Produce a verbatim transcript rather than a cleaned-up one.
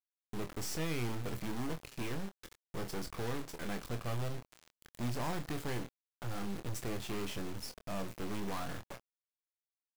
look the same, but if you look here where it says chords and I click on them, these are different um, instantiations of the rewire.